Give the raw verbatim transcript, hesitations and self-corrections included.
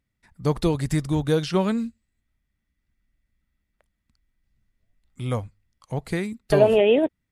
דוקטור גיתית גור גרגשגורן? לא. אוקיי, טוב. שלום יאיר.